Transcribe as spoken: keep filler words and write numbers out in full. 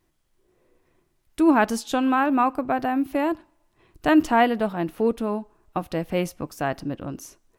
Du hattest schon mal Mauke bei deinem Pferd? Dann teile doch ein Foto auf der Facebook-Seite mit uns.